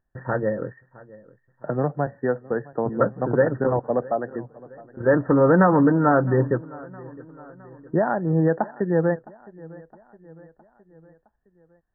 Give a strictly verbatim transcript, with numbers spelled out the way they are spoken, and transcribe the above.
حاجة يا باشا حاجة يا باشا هنروح ماشي يا اسطى قشطة والله، بس ناخد زي الفل أكلنا وخلاص على كده. زي الفل. ما بينها وما بيننا قد ايه كده؟ يعني هي تحت اليابان.